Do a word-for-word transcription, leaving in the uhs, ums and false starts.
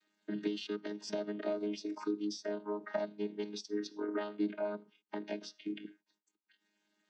The bishop and seven others, including several cabinet ministers, were rounded up and executed.